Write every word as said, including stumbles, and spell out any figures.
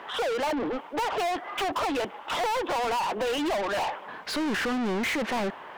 水了，那些顾客也抽走了，没有了。所以说您是在